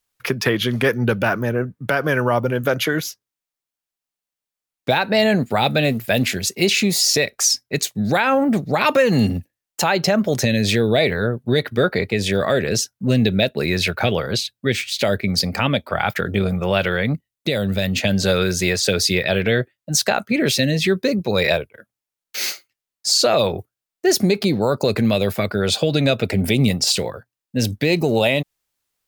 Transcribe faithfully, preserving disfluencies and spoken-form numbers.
Contagion get into Batman and Batman and Robin Adventures? Batman and Robin Adventures, issue six. It's Round Robin. Ty Templeton is your writer. Rick Burkick is your artist. Linda Medley is your colorist. Richard Starkings and Comic Craft are doing the lettering. Darren Vincenzo is the associate editor. And Scott Peterson is your big boy editor. So, this Mickey Rourke looking motherfucker is holding up a convenience store. This big land